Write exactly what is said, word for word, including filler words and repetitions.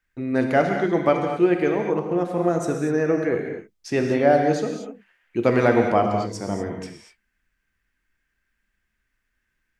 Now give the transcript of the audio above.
En el caso que compartes tú de que no, conozco una forma de hacer dinero que, si es legal y eso, yo también la comparto, sinceramente.